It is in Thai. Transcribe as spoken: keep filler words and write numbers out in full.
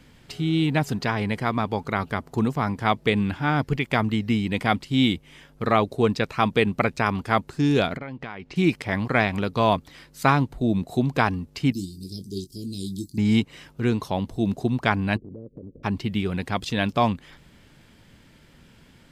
ที่น่าสนใจนะครับมาบอกกล่าวกับคุณผู้ฟังครับเป็นห้าพฤติกรรมดีๆนะครับที่เราควรจะทำเป็นประจำครับเพื่อร่างกายที่แข็งแรงแล้วก็สร้างภูมิคุ้มกันที่ดีนะครับโดยเฉพาะในยุคนี้เรื่องของภูมิคุ้มกันนั้นถือว่าสำคัญทีเดียวนะครับฉะนั้นต้อง